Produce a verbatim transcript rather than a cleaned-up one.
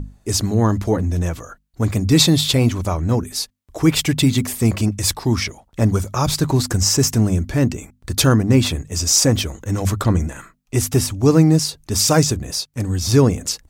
is more important than ever. When conditions change without notice, quick strategic thinking is crucial, and with obstacles consistently impending, determination is essential in overcoming them. It's this willingness, decisiveness, and resilience